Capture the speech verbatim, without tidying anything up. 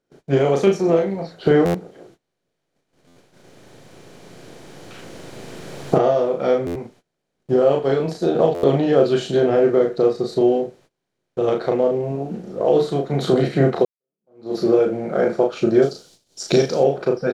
Ja, was willst du sagen? Entschuldigung. Ah, ähm, ja, bei uns auch der Uni, also ich studiere in Heidelberg, da ist es so, da kann man aussuchen, zu wie viel Prozent man sozusagen einfach studiert. Es geht auch tatsächlich.